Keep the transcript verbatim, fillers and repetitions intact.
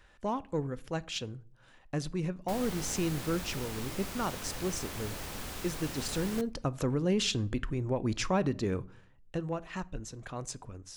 Thought or reflection, as we have already seen virtually, if not explicitly, is the discernment of the relation between what we try to do and what happens in consequence.